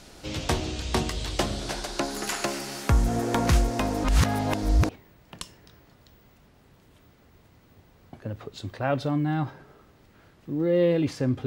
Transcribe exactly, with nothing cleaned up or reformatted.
I'm going to put some clouds on now. Really simple.